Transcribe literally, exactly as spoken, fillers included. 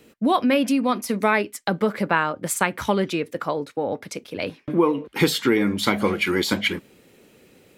What made you want to write a book about the psychology of the Cold War, particularly? Well, history and psychology, essentially.